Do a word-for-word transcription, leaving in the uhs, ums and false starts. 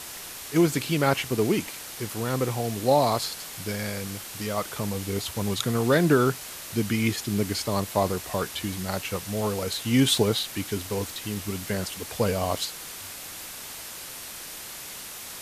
it was the key matchup of the week. If Rammed Home lost, then the outcome of this one was going to render the Beast and the Gaston Father Part two's matchup more or less useless because both teams would advance to the playoffs.